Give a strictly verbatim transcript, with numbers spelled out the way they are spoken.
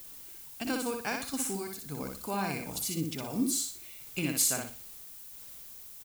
En dat wordt uitgevoerd door het Choir of Saint John's in het stad